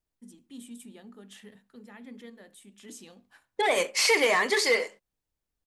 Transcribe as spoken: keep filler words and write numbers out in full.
自己必须去严格吃，更加认真的去执行。对，是这样，就是